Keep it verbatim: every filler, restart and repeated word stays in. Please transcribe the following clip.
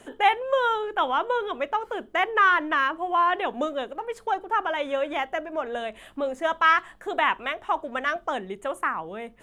เต้นมึงแต่ว่ามึงอะไม่ต้องตื่นเต้นนานนะเพราะว่าเดี๋ยวมึงอะก็ต้องไปช่วยกูทำอะไรเยอะแยะเต็มไปหมดเลยมึงเชื่อปะคือแบบแม่งพอกูมานั่งเปิดลิสต์เจ้าสาวเว้ย